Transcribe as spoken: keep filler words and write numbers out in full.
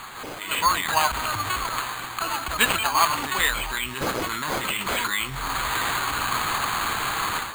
Burning cloud. Visit the Lava Square screen. This is the messaging screen.